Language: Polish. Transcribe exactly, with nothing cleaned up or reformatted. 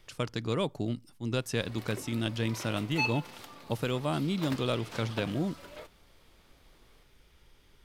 czwartego roku Fundacja Edukacyjna Jamesa Randiego oferowała milion dolarów każdemu,